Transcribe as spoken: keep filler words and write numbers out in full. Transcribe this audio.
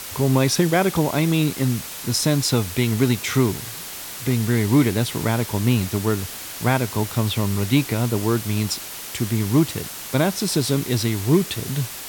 When I say radical, I mean in the sense of being really true, being very rooted. That's what radical means. The word radical comes from radika. The word means to be rooted. Monasticism is a rooted